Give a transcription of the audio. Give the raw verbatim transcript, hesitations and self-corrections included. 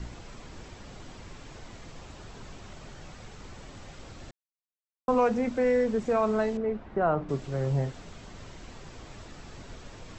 Technology पे जैसे online में क्या सोच रहे हैं?